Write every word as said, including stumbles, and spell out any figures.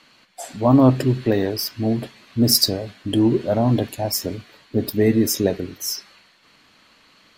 One or two players moved Mister Do around a castle with various levels.